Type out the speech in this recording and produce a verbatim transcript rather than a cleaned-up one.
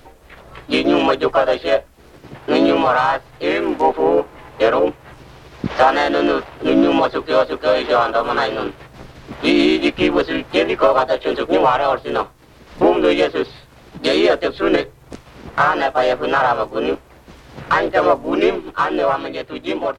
Yinyuma jukadashe nunyumoras imbufu erum sana nunu nunyuma sukyo sukyo ishanda manai nun i diki busu kendi ko kata chunsuk ni wara orsino bum do yesus jai atek sune ana pa ya funara maguni anta maguni anne wa menye tujim